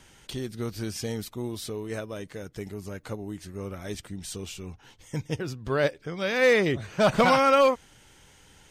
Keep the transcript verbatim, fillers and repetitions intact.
kids go to the same school, so we had like I think it was like a couple weeks ago the ice cream social, and there's Brett. I'm like, hey, come on over.